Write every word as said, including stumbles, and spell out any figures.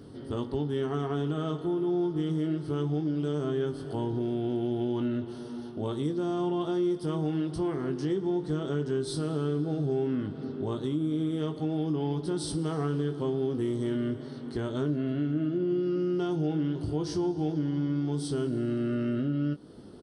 فطبع على قلوبهم فهم لا يفقهون وإذا رأيتهم تعجبك أجسامهم وإن يقولوا تسمع لقولهم كأنهم خشب مسند